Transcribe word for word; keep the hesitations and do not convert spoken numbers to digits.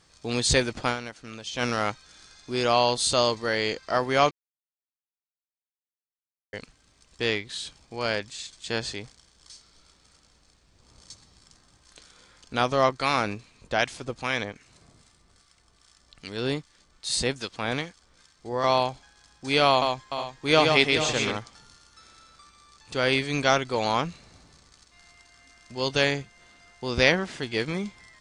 when we saved the planet from the Shinra, we'd all celebrate. Are we all? Biggs, Wedge, Jesse. Now they're all gone. Died for the planet. Really? To save the planet? We're all, we all, we all hate the Shinra. Do I even gotta go on? Will they, will they ever forgive me?